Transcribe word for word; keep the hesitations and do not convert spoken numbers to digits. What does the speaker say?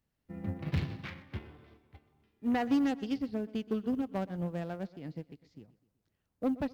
Medina Tis és el títol d'una bona novel·la de ciència-ficció. Un